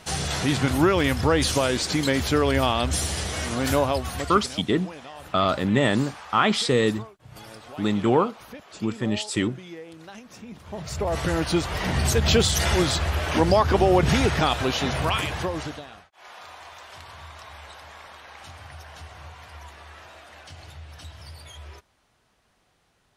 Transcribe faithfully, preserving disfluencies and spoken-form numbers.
He's been really embraced by his teammates early on. We know how much first he did, uh, and then I said Lindor would finish two. All-star appearances. It just was remarkable what he accomplished as Bryant throws it down.